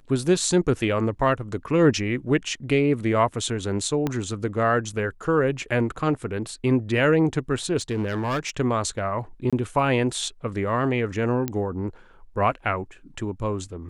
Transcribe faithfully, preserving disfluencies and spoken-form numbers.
was this sympathy on the part of the clergy which gave the officers and soldiers of the Guards their courage and confidence in daring to persist in their march to Moscow in defiance of the army of General Gordon brought out to oppose them.